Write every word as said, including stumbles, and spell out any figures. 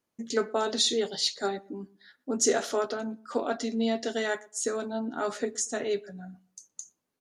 globale Schwierigkeiten, und sie erfordern koordinierte Reaktionen auf höchster Ebene.